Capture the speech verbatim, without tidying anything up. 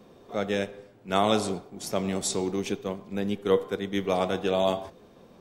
V případě nálezu ústavního soudu, že to není krok, který by vláda dělala